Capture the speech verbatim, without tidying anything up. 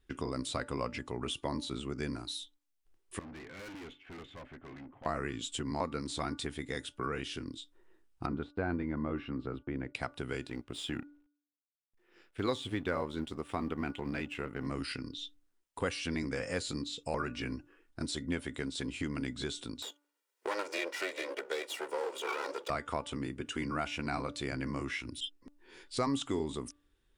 and psychological responses within us. From the earliest philosophical inquiries to modern scientific explorations, understanding emotions has been a captivating pursuit. Philosophy delves into the fundamental nature of emotions, questioning their essence, origin, and significance in human existence. One of the intriguing debates revolves around the dichotomy between rationality and emotions. Some schools of